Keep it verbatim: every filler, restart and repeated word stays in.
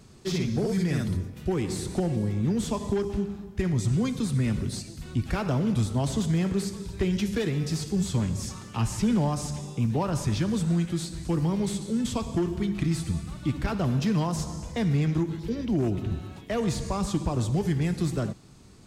Em movimento, pois, como em um só corpo, temos muitos membros, e cada um dos nossos membros tem diferentes funções. Assim nós, embora sejamos muitos, formamos um só corpo em Cristo, e cada um de nós é membro um do outro. É o espaço para os movimentos da